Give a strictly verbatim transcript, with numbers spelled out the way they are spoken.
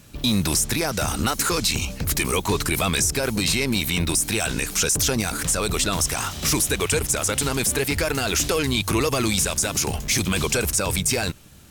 Industriada nadchodzi. W tym roku odkrywamy skarby ziemi w industrialnych przestrzeniach całego Śląska. szóstego czerwca zaczynamy w strefie Karnal Sztolni Królowa Luiza w Zabrzu. siódmego czerwca oficjalnie